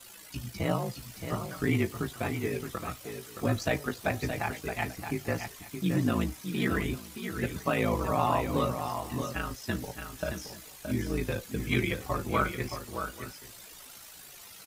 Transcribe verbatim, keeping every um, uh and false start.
details from a creative perspective, from a website perspective, to actually execute this, even though in theory, the play overall looks and sounds simple. That's usually the, the beauty of hard work is hard work.